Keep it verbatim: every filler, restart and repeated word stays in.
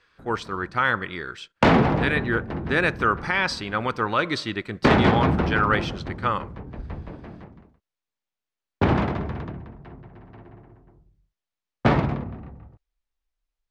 of course, their retirement years. Then at, your, then at their passing, I want their legacy to continue on for generations to come.